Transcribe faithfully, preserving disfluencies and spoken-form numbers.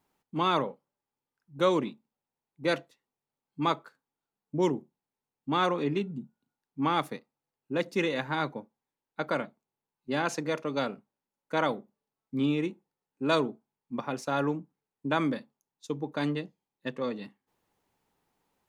maaro, gawri, gerte, mak, mburu, maaro e liɗɗi, maafe, lacciri e haako, akara, yaasa gertogal, karaw, ñiiri, laru, mbahal salum, ndambe, suppu kanje e tooje.